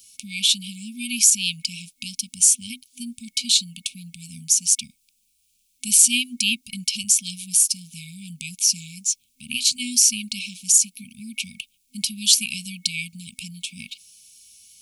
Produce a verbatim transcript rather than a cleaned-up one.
separation had already seemed to have built up a slight thin partition between brother and sister. The same deep, intense love was still there on both sides, but each now seemed to have a secret orchard into which the other dared not penetrate.